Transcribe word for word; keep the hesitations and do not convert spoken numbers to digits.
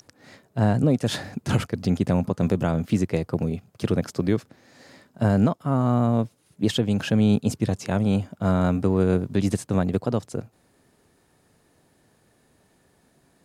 No i też troszkę dzięki temu potem wybrałem fizykę jako mój kierunek studiów. No a jeszcze większymi inspiracjami były, byli zdecydowanie wykładowcy.